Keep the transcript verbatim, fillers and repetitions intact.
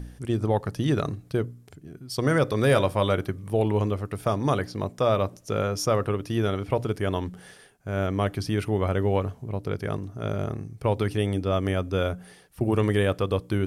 vrida tillbaka tiden. Typ, som jag vet om det i alla fall är det typ Volvo hundrafyrtiofem liksom, att där att eh, servertid över tiden. Vi pratade lite grann om eh, Marcus Iverskog här igår och pratade lite grann. Eh, pratade vi kring det där med eh, forum och grejer att det har dött ut